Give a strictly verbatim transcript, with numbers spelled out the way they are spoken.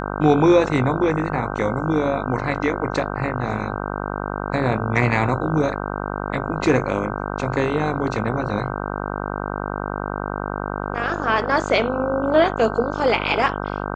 Mùa mưa thì nó mưa như thế nào, kiểu nó mưa một hai tiếng một trận hay là hay là ngày nào nó cũng mưa ấy? Em cũng chưa được ở trong cái ờ, môi trường đấy bao giờ ấy. Nó hả, nó sẽ nó rất là cũng hơi lạ đó.